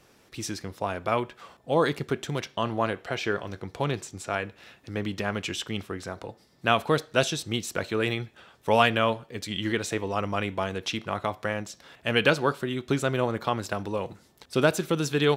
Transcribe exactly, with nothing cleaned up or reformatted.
pieces can fly about, or it can put too much unwanted pressure on the components inside and maybe damage your screen, for example. Now, of course, that's just me speculating. For all I know, it's, you're going to save a lot of money buying the cheap knockoff brands. And if it does work for you, please let me know in the comments down below. So that's it for this video.